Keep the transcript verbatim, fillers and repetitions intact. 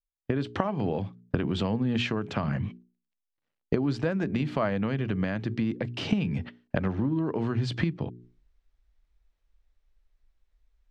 It is probable that it was only a short time. It was then that Nephi anointed a man to be a king and a ruler over his people.